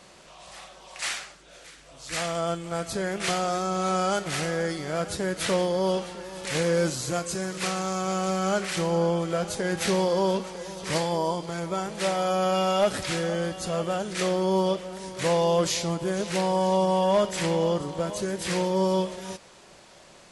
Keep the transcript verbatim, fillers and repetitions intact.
جنت من هیئت تو، عزت من دولت تو، کام من وقت تولد وا شده با تربت تو.